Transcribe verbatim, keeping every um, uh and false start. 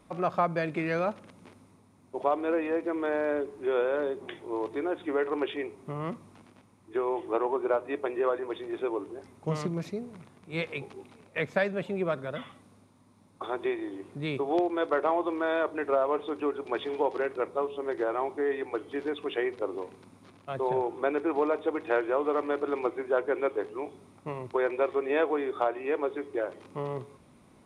अपना ख्वाब बयान कीजिएगा। तो ख्वाब मेरा ये है कि मैं जो है होती है ना एक्सकेवेटर मशीन जो घरों को गिराती है, पंजे वाली मशीन जिसे बोलते हैं। कौन सी मशीन? ये एक्सरसाइज मशीन की बात कर रहा हूँ। हाँ जी जी जी जी। तो वो मैं बैठा हूँ तो मैं अपने ड्राइवर से जो, जो मशीन को ऑपरेट करता हूँ उससे मैं कह रहा हूँ कि ये मस्जिद है, इसको शहीद कर दो। अच्छा। तो मैंने फिर बोला अच्छा भी ठहर जाओ जरा, मैं पहले मस्जिद जाके अंदर देख लूँ कोई अंदर तो नहीं है, कोई खाली है मस्जिद क्या है।